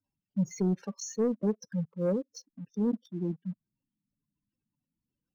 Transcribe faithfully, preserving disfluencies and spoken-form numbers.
Il s'est efforcé d'être un poète bien qu'il ait bu.